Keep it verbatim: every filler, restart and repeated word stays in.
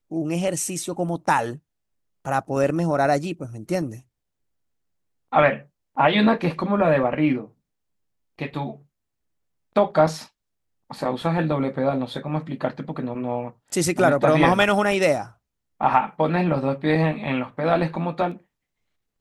un ejercicio como tal para poder mejorar allí, pues, ¿me entiendes? A ver, hay una que es como la de barrido, que tú tocas, o sea, usas el doble pedal, no sé cómo explicarte porque no, no, Sí, sí, no me claro, estás pero más o viendo. menos una idea. Ajá, pones los dos pies en, en los pedales como tal